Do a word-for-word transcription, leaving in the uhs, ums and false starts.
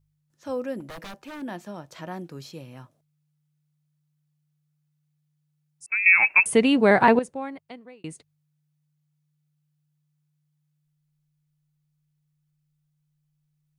서울은 내가 태어나서 자란 도시예요. City where I was born and raised.